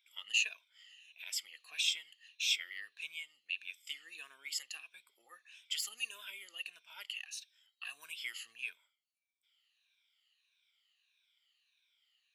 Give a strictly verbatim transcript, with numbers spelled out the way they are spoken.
on the show. Ask me a question, share your opinion, maybe a theory on a recent topic, or just let me know how you're liking the podcast. I want to hear from you.